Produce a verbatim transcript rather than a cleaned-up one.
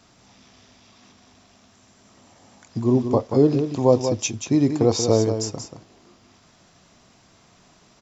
группа л двадцать четыре красавица